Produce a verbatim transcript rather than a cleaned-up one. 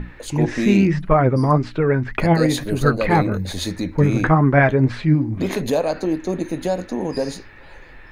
He is seized by the monster and carried to her cavern, where the combat ensues. Dikejar tuh itu, dikejar tuh dari